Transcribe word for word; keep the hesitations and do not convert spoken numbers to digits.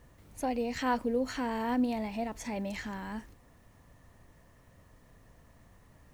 สวัสดีค่ะคุณลูกค้ามีอะไรให้รับใช้ไหมคะ